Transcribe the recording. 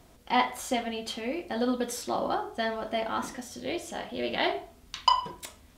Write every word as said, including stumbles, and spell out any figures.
at seventy-two, a little bit slower than what they ask us to do. So here we go.